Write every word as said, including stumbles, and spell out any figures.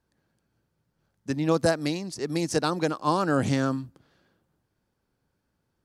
then you know what that means? It means that I'm going to honor him